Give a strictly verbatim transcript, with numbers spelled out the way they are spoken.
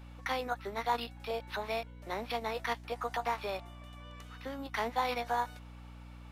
界のつながりって、それ、なんじゃないかってことだぜ。普通に考えれば、